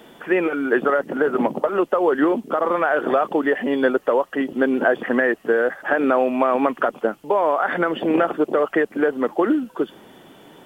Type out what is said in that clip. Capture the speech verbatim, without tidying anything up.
خذينا الإجراءات اللازمة قبل وتوا اليوم قررنا إغلاقه لحين للتوقي من أجل حماية هنا ومنطقتنا. بون احنا مش ناخذ التوقيات اللازمة الكل